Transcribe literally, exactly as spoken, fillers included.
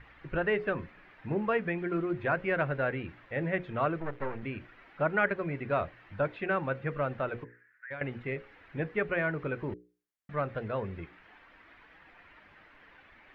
ఈ ప్రదేశం ముంబై బెంగళూరు జాతీయ రహదారి ఎన్హెచ్ నాలుగు వద్ద ఉండి కర్ణాటక మీదుగా దక్షిణ మధ్య ప్రాంతాలకు ప్రయాణించే నిత్య ప్రయాణికులకు ప్రాంతంగా ఉంది.